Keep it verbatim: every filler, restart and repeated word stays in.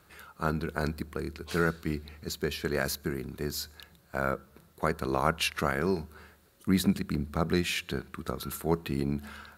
under antiplatelet therapy, especially aspirin. There's uh, quite a large trial recently been published, uh, two thousand fourteen,